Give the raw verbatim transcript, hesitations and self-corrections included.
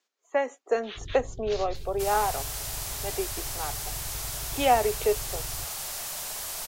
Sescent spesmiloj por jaro, meditis Marta. Kia riĉeco!